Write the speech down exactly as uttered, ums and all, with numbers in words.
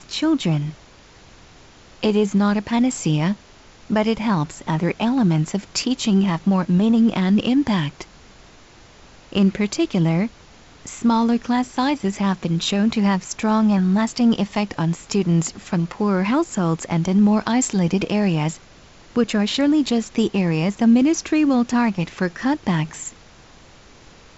children. It is not a panacea, but it helps other elements of teaching have more meaning and impact. In particular, smaller class sizes have been shown to have strong and lasting effect on students from poorer households and in more isolated areas, which are surely just the areas the ministry will target for cutbacks.